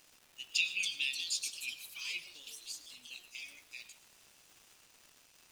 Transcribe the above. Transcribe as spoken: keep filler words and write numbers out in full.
The juggler managed to keep five balls in the air at